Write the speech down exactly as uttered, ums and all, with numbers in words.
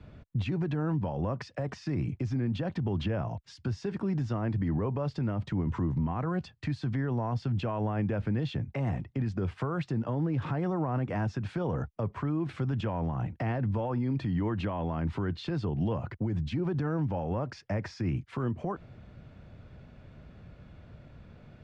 Juvederm Volux X C is an injectable gel specifically designed to be robust enough to improve moderate to severe loss of jawline definition, and it is the first and only hyaluronic acid filler approved for the jawline. Add volume to your jawline for a chiseled look with Juvederm Volux X C. For important